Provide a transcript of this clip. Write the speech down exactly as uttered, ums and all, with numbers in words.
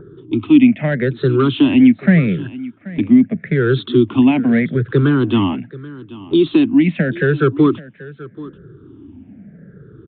including targets in Russia and Ukraine. The group appears to collaborate with Gamaredon. E S A T researchers report